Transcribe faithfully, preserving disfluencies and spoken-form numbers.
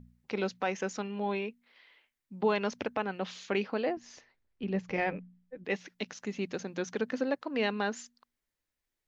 que los paisas son muy buenos preparando frijoles y les quedan es- exquisitos. Entonces creo que esa es la comida más